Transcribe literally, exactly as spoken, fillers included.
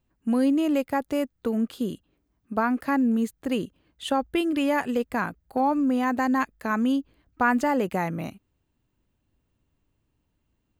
ᱢᱟᱹᱭᱱᱟᱹ ᱞᱮᱠᱟᱛᱮ ᱛᱩᱝᱠᱷᱤ ᱵᱟᱝᱠᱷᱟᱱ ᱢᱤᱥᱛᱨᱤ ᱥᱚᱯᱤᱝ ᱨᱮᱭᱟᱜ ᱞᱮᱠᱟ ᱠᱚᱢ ᱢᱮᱭᱟᱫᱟᱱᱟᱜ ᱠᱟᱹᱢᱤ ᱯᱟᱸᱡᱟ ᱞᱮᱜᱟᱭ ᱢᱮ ᱾